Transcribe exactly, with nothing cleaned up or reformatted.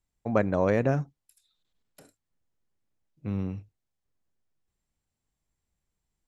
Ông bà nội ở đó. Ừ.